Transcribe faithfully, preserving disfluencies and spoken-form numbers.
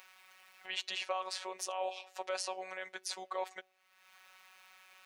Wichtig war es für uns auch, Verbesserungen in Bezug auf mit